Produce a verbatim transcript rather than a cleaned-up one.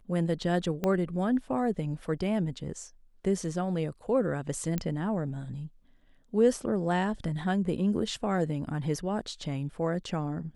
When the judge awarded one farthing for damages, this is only a quarter of a cent in our money, Whistler laughed and hung the English farthing on his watch chain for a charm.